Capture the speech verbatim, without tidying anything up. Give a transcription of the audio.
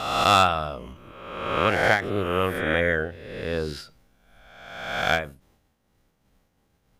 Um, what attracted me from there is I've